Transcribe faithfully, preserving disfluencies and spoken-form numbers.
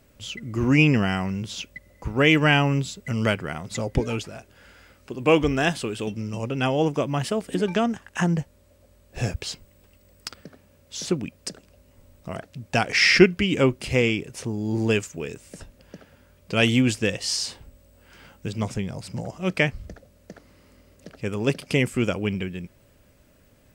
green rounds, grey rounds, and red rounds. So I'll put those there. Put the bowgun there, so it's all in order. Now all I've got myself is a gun and herbs. Sweet. Alright, that should be okay to live with. Did I use this? There's nothing else more. Okay. Okay, the liquor came through that window, didn't it?